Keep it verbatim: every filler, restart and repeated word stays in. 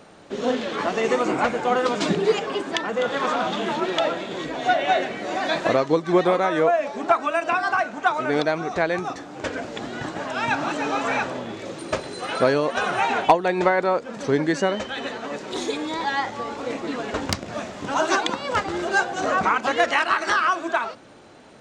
र गोलकिपरद्वारा यो राम्रो ट्यालेन्ट र यो आउटलाइन बाहिर थ्रोइङ गइछ र